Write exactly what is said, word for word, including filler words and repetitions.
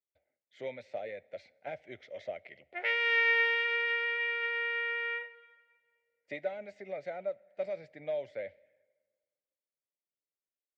Suomessa ajettaisiin F yksi -osakilpailu. Siitä aina silloin, se aina tasaisesti nousee